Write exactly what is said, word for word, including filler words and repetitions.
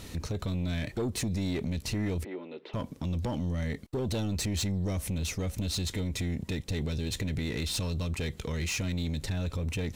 and click on that. Go to the material view on the top, on the bottom right. Scroll down until you see roughness. Roughness is going to dictate whether it's going to be a solid object or a shiny metallic object.